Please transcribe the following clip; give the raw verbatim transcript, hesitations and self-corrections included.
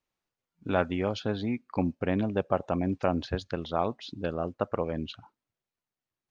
La diòcesi comprèn el departament francès dels Alps de l'Alta Provença.